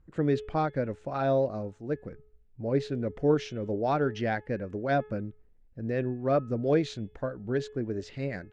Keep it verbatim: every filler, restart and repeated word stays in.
from his pocket a phial of liquid, moistened a portion of the water jacket of the weapon, and then rubbed the moistened part briskly with his hand.